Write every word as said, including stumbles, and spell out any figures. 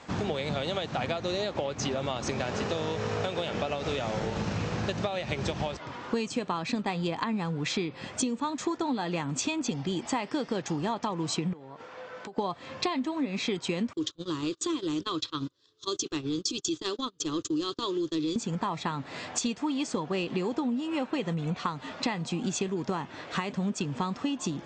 都冇影響，因為大家都因為過節啊嘛，聖誕節都香港人不嬲都有一包嘢慶祝開。為確保聖誕夜安然無事，警方出動了兩千警力在各個主要道路巡邏。不過，佔中人士捲土重來，再來鬧場，好幾百人聚集在旺角主要道路的人行道上，企圖以所謂流動音樂會的名堂佔據一些路段，還同警方推擠。